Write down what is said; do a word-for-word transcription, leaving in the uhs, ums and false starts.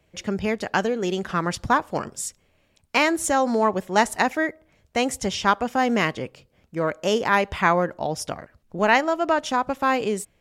compared to other leading commerce platforms. And sell more with less effort thanks to Shopify Magic, your A I-powered all-star. What I love about Shopify is